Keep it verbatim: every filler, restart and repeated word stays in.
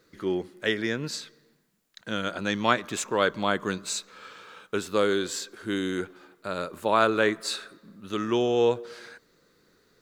illegal aliens, uh, and they might describe migrants as those who uh, violate the law,